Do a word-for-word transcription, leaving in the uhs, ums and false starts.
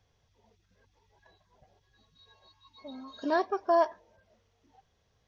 Oh, kenapa, Kak?